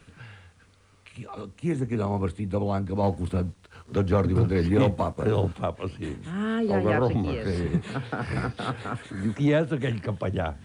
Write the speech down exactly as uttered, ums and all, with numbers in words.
Qui, qui és aquell home vestit de blanc que va al costat del Jordi Vendrell? Era el papa. Era el papa, sí. Ah, ja, ja sé qui és. Diu, qui és aquell capellà?